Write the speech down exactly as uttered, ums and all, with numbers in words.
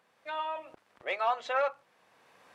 On. Ring on, sir.